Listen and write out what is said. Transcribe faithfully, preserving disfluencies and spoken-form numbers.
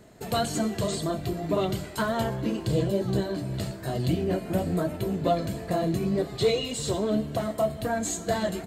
Pasantos Matubang, Ate Edna, Kalingap Rab Matubang, Kalingap Jason, Papa Franz, Daddy